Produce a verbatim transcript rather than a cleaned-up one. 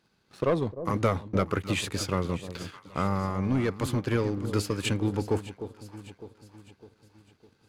Сразу? А, да, да, практически сразу. А, ну, я посмотрел достаточно глубоко в